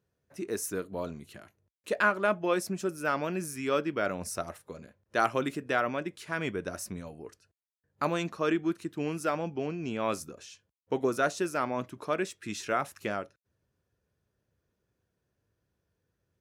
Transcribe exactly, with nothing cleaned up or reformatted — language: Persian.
استقبال میکرد که اغلب باعث میشد زمان زیادی برای اون صرف کنه، در حالی که درآمد کمی به دست می آورد. اما این کاری بود که تو اون زمان به اون نیاز داشت. با گذشت زمان تو کارش پیشرفت کرد